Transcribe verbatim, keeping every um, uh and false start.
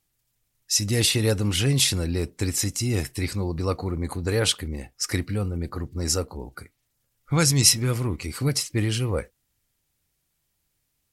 Сидящая рядом женщина лет тридцати тряхнула белокурыми кудряшками, скрепленными крупной заколкой. «Возьми себя в руки, хватит переживать».